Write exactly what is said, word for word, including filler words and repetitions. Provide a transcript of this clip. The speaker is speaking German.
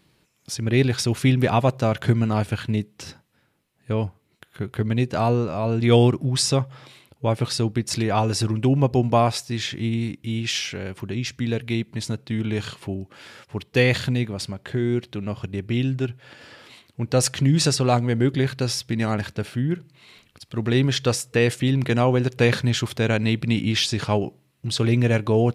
sind wir ehrlich, so Filme wie Avatar können wir einfach nicht, ja, können wir nicht all, all Jahr raus, wo einfach so ein bisschen alles rundum bombastisch ist, äh, von den Einspielergebnissen natürlich, von, von der Technik, was man hört und nachher die Bilder. Und das geniessen so lange wie möglich, das bin ich eigentlich dafür. Das Problem ist, dass der Film, genau weil er technisch auf dieser Ebene ist, sich auch umso länger er geht,